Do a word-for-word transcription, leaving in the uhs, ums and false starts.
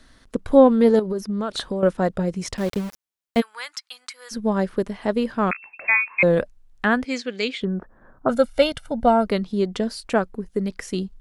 The poor miller was much horrified by these tidings, and went into his wife with a heavy heart, her and his relations, of the fateful bargain he had just struck with the nixie.